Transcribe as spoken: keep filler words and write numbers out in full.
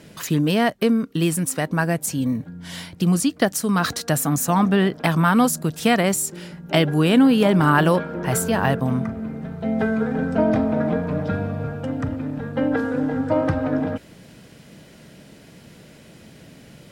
Viel mehr im Lesenswert-Magazin. Die Musik dazu macht das Ensemble Hermanos Gutierrez. El Bueno y el Malo heißt ihr Album.